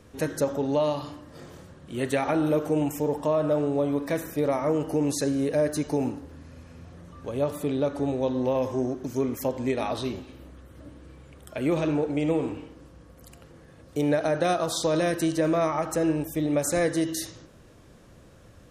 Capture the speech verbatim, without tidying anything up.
تتقوا الله يجعل لكم فرقانا ويكفر عنكم سيئاتكم ويغفر لكم والله ذو الفضل العظيم. أيها المؤمنون، إن أداء الصلاة جماعة في المساجد